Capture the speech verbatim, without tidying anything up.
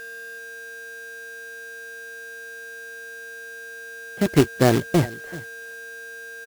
Kapitel ett.